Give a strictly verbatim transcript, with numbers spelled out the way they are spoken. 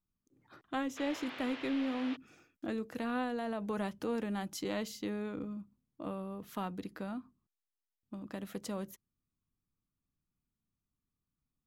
Așa, și taică-miu lucra la laborator în aceeași uh, fabrică uh, care făcea oțel.